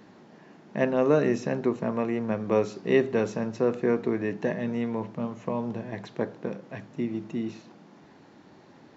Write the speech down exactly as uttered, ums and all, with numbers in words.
an alert is sent to family members if the sensors fail to detect any movement from the expected activities